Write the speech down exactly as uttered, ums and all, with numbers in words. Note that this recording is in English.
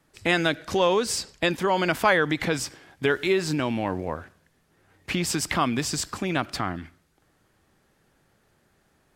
and the clothes and throw them in a fire because there is no more war. Peace has come. This is cleanup time.